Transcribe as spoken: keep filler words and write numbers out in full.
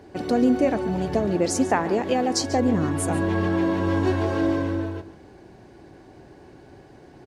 all'intera comunità universitaria e alla cittadinanza.